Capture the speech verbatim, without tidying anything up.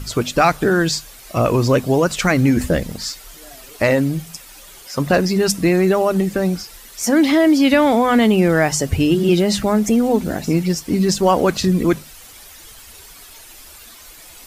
switch doctors. Uh, it was like, well, let's try new things. And sometimes you just you don't want new things. Sometimes you don't want a new recipe. You just want the old recipe. You just you just want what you what.